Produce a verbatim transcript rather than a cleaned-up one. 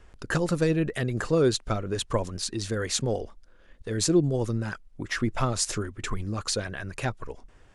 The cultivated and enclosed part of this province is very small. There is little more than that which we pass through between Luksan and the capital.